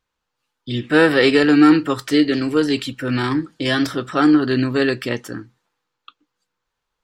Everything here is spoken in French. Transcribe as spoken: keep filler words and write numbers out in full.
Ils peuvent également porter de nouveaux équipements et entreprendre de nouvelles quêtes.